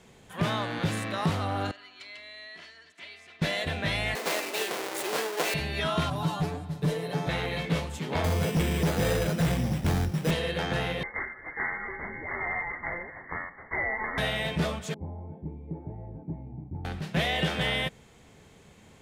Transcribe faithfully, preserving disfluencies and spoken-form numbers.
From the start, yes, takes a better man than me to win your heart. Better man, don't you wanna be a better man? Better man, man, don't you?